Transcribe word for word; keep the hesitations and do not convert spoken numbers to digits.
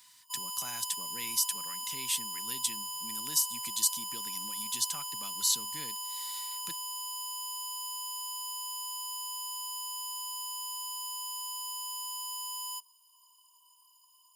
to what class, to what race, to what orientation, religion. I mean, the list you could just keep building, and what you just talked about was so good. But